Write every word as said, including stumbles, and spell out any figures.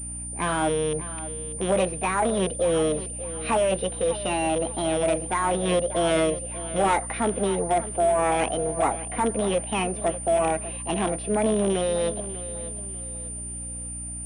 Um, what is valued is higher education, and what is valued is what company you work for, and what company your parents work for, and how much money you make.